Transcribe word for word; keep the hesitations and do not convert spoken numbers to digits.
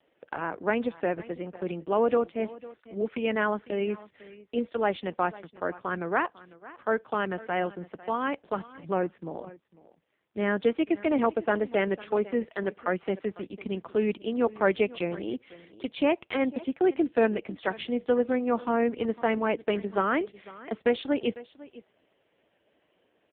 uh, range of services, including blower door tests, WUFI analyses, installation advice for ProClimber wraps, ProClimber sales and supply, plus loads more. Now, Jessica's going to help us understand the choices and the processes that you can include in your project journey to check and particularly confirm that construction is delivering your home in the same way it's been designed, especially if